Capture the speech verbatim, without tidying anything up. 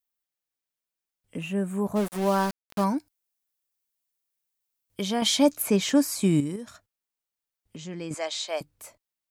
Je vous revois quand? J'achète ces chaussures. Je les achète.